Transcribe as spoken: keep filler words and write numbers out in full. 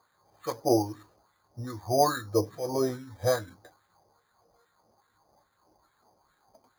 Suppose you hold the following hand.